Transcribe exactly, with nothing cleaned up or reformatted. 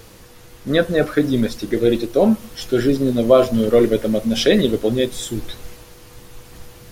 Нет необходимости говорить о том, что жизненно важную роль в этом отношении выполняет Суд.